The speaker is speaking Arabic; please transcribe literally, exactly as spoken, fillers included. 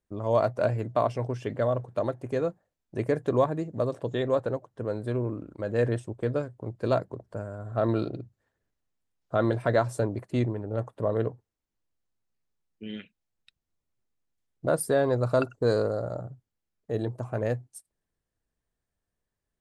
اللي هو اتاهل بقى عشان اخش الجامعه، انا كنت عملت كده. ذاكرت لوحدي بدل تضييع الوقت اللي انا كنت بنزله المدارس وكده. كنت لا كنت هعمل هعمل حاجه احسن بكتير من اللي انا كنت بعمله. مم. بس يعني دخلت آه، الامتحانات.